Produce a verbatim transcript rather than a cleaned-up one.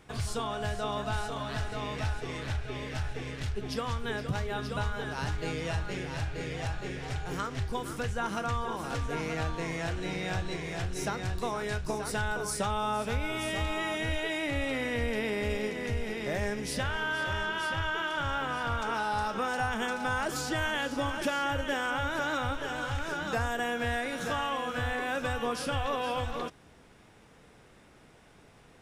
سال داور جان پیامبر علی علی هم کف زهرا علی علی علی علی سقای کوثر ساقی امشب ره مسجد گم کردم در میخانه بگشا